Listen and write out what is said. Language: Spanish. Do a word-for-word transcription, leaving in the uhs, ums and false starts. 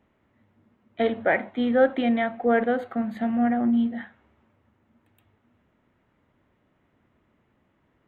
El partido tiene acuerdos con Zamora Unida.